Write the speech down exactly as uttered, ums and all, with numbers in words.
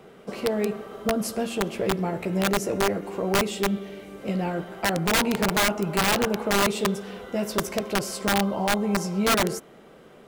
Carry one special trademark, and that is that we are Croatian, and our, our Bogi Hrvati, God and the Croatians, that's what's kept us strong all these years.